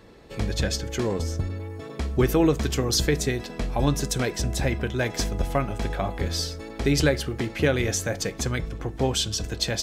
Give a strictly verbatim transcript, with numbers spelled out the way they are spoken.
in the chest of drawers. With all of the drawers fitted, I wanted to make some tapered legs for the front of the carcass. These legs would be purely aesthetic to make the proportions of the chest